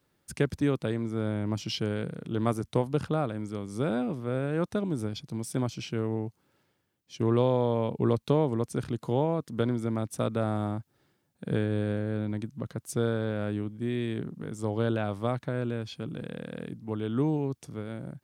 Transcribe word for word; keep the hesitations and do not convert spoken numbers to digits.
סקפטיות, האם זה משהו שלמה זה טוב בכלל, האם זה עוזר, ויותר מזה, שאתם עושים משהו שהוא, שהוא לא, הוא לא טוב, הוא לא צריך לקרות, בין אם זה מהצד ה... נגיד בקצה היהודי, באזורי להבה כאלה של התבוללות,